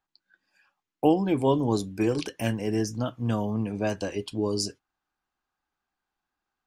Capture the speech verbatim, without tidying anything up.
Only one was built and it is not known whether it was